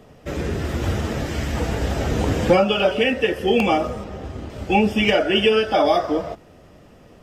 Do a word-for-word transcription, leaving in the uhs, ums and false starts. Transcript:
Cuando la gente fuma un cigarrillo de tabaco,